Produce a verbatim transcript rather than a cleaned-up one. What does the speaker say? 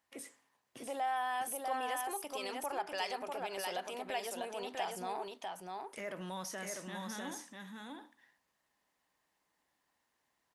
De las, de las comidas como que comidas tienen por la playa, porque por Venezuela, playa, porque tiene playas Venezuela muy bonitas, playas ¿no? muy bonitas, ¿no? Hermosas, hermosas. Ajá, ajá.